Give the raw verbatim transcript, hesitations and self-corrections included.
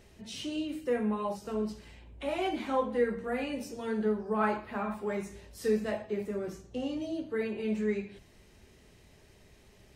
achieve their milestones and help their brains learn the right pathways so that if there was any brain injury,